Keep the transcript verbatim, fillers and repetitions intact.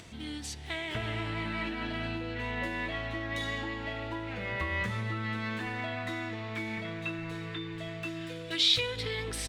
his hand. A shooting